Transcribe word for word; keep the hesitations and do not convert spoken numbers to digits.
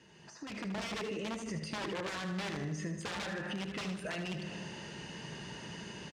We could meet at the Institute around noon, since I have a few things I need